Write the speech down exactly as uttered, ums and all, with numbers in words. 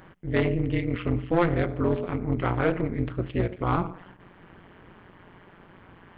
Wer hingegen schon vorher bloß an Unterhaltung interessiert war,